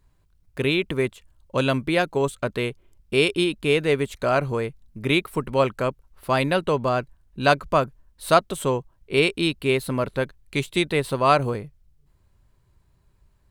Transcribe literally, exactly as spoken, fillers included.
Crete ਵਿੱਚ Olympiacos ਅਤੇ ਏ ਈ ਕੇ ਦੇ ਵਿਚਕਾਰ ਹੋਏ ਗ੍ਰੀਕ ਫੁੱਟਬਾਲ ਕੱਪ ਫਾਈਨਲ ਤੋਂ ਬਾਅਦ ਲਗਭਗ ਸੱਤ ਸੌ ਏ ਈ ਕੇ ਸਮਰਥਕ ਕਿਸ਼ਤੀ ਤੇ ਸਵਾਰ ਹੋਏ।